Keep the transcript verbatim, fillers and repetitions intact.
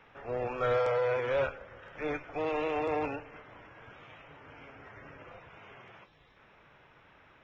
ما يأفكون